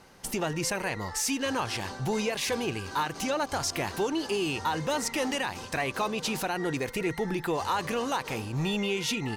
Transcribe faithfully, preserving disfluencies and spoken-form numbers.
Festival di Sanremo, Sina Noja, Bujar Shamili, Artiola Tosca, Pony e Alban Skanderai. Tra i comici faranno divertire il pubblico Agron Lakay, Nini e Gini,